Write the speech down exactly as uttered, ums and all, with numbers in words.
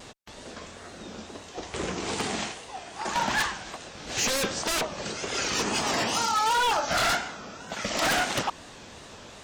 Shoot! Stop!